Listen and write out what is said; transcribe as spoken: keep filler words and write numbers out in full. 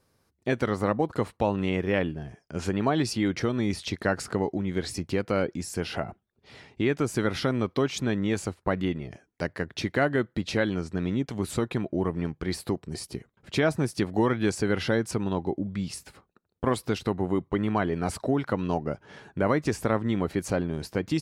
Эта разработка вполне реальная. Занимались ей ученые из Чикагского университета из США. И это совершенно точно не совпадение, так как Чикаго печально знаменит высоким уровнем преступности. В частности, в городе совершается много убийств. Просто чтобы вы понимали, насколько много, давайте сравним официальную статистику